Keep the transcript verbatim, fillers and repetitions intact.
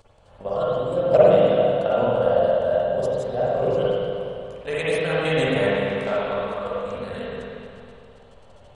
लेकिन इसमें हम ये नहीं कहेंगे